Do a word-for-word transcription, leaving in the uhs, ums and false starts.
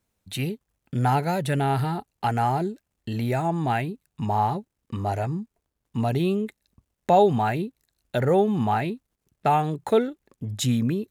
ये नागाजनाः अनाल्, लियांमै, माव्, मरम्, मरीङ्ग्, पौमै, रोंमै, ताङ्खुल्, जीमी